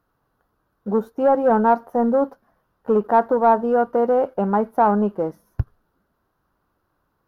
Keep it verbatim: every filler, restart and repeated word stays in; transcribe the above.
Guztiari onartzen dut, klikatu badiot ere emaitza onik ez.